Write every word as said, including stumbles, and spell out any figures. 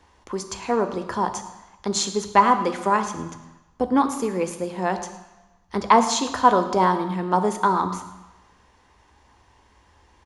was terribly cut, and she was badly frightened, but not seriously hurt, and as she cuddled down in her mother's arms,